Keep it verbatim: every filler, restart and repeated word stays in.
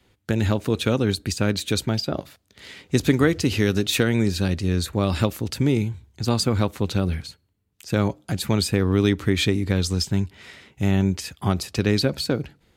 been helpful to others besides just myself. It's been great to hear that sharing these ideas, while helpful to me, is also helpful to others. So I just want to say I really appreciate you guys listening, and on to today's episode.